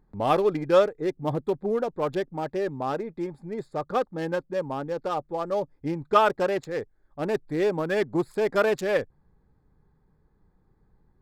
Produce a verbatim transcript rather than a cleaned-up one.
મારો લીડર એક મહત્ત્વપૂર્ણ પ્રોજેક્ટ માટે મારી ટીમ્સની સખત મહેનતને માન્યતા આપવાનો ઇનકાર કરે છે અને તે મને ગુસ્સે કરે છે.